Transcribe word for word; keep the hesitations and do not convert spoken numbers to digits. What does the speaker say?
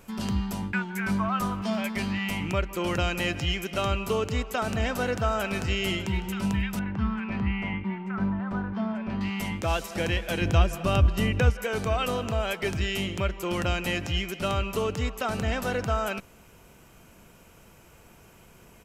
मरतोड़ा ने जीवदान दो जीता ने वरदान जी। दास करे अरदास बाप जी डस के कालो नाग जी। मरतोड़ा ने जीवदान दो जीता ने वरदान।